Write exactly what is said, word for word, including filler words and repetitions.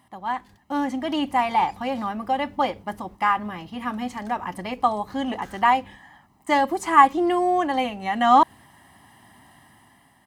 แต่ว่าเออฉันก็ดีใจแหละเพราะอย่างน้อยมันก็ได้เปิดประสบการณ์ใหม่ที่ทำให้ฉันแบบอาจจะได้โตขึ้นหรืออาจจะได้เจอผู้ชายที่นู่นอะไรอย่างเงี้ยเนาะ